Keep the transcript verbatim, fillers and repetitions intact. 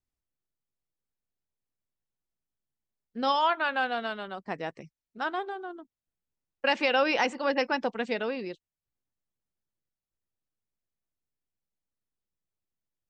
No, no, no, no, no, no, no, cállate. No, no, no, no, no. Prefiero vivir, ahí sí como dice el cuento, prefiero vivir.